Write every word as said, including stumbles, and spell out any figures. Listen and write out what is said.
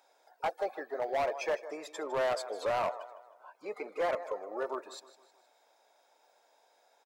I think you're going to want to check these two rascals out. You can get them from a river to...